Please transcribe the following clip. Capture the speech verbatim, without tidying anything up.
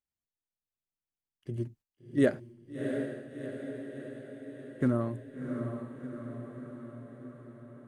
Digi ja, genau.